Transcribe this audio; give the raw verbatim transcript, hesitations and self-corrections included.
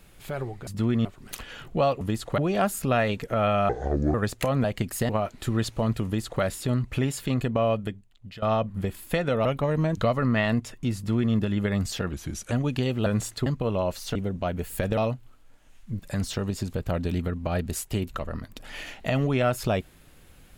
federal government. Doing well, this question. We asked like uh, respond like example to respond to this question. Please think about the job the federal government government is doing in delivering services, and we gave an example of delivered by the federal and services that are delivered by the state government, and we asked like